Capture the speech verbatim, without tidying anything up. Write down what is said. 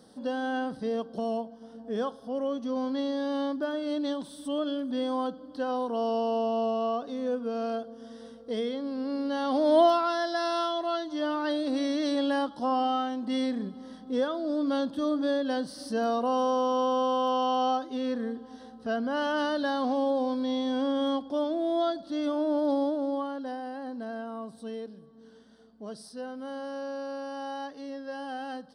دافق يخرج من بين الصلب والترائب إنه على رجعه لقادر يوم تبلى السرائر فما له من قوة ولا ناصر والسماء ذات